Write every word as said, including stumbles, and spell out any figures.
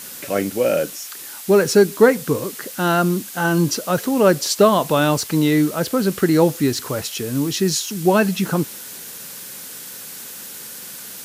kind words. Well, it's a great book, um, and I thought I'd start by asking you, I suppose, a pretty obvious question, which is, why did you come